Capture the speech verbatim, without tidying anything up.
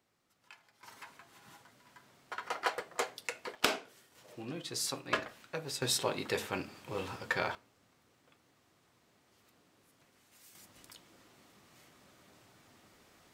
we'll notice something ever so slightly different will occur.